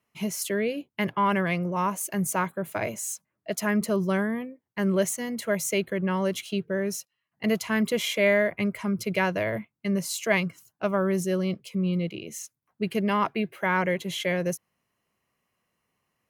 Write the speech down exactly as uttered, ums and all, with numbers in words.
history and honoring loss and sacrifice, a time to learn and listen to our sacred knowledge keepers, and a time to share and come together in the strength of our resilient communities. We could not be prouder to share this